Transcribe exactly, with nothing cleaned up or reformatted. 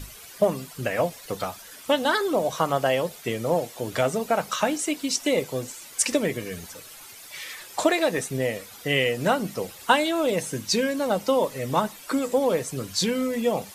本だよとか、これ何のお花だよっていうのをこう画像から解析してこう突き止めてくれるんですよ。これがですね、えー、なんと アイオーエスじゅうなな と、えー、MacOS のじゅうよん、